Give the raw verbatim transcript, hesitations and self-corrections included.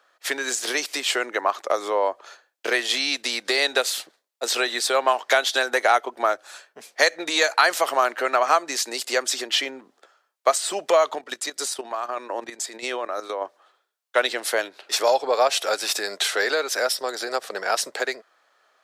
Ich finde, das ist richtig schön gemacht. Also Regie, die Ideen, das als Regisseur man auch ganz schnell denkt, ah, guck mal, hätten die einfach machen können, aber haben die es nicht. Die haben sich entschieden, was super Kompliziertes zu machen und Inszenierung, also kann ich empfehlen. Ich war auch überrascht, als ich den Trailer das erste Mal gesehen habe von dem ersten Paddington.